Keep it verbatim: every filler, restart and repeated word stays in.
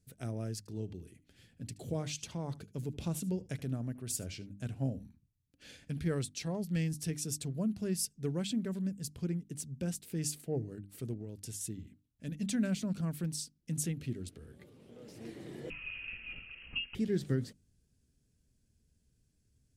of allies globally and to quash talk of a possible economic recession at home. N P R's Charles Maynes takes us to one place the Russian government is putting its best face forward for the world to see: an international conference in Saint Petersburg. Petersburg's